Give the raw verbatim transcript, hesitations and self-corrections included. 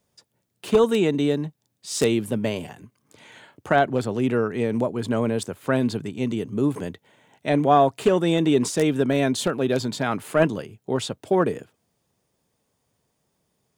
Kill the Indian, save the man. Pratt was a leader in what was known as the Friends of the Indian movement, and while kill the Indian, save the man certainly doesn't sound friendly or supportive